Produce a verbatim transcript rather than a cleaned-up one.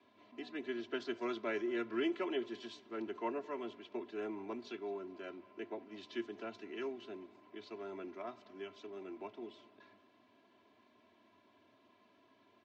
It's been created especially for us by the Ayr Brewing Company, which is just round the corner from us. We spoke to them months ago, and um, they come up with these two fantastic ales, and we're selling them in draft, and they're selling them in bottles.